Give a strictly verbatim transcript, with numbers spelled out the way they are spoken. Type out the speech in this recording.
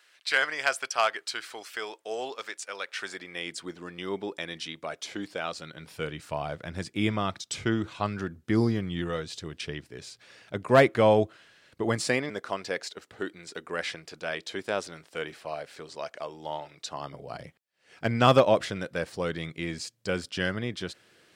Germany has the target to fulfill all of its electricity needs with renewable energy by two thousand thirty-five and has earmarked two hundred billion euros to achieve this. A great goal, but when seen in the context of Putin's aggression today, two thousand thirty-five feels like a long time away. Another option that they're floating is, does Germany just